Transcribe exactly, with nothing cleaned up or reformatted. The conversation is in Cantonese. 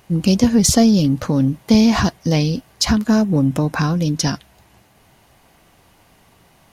唔記得去西營盤爹核里參加緩步跑練習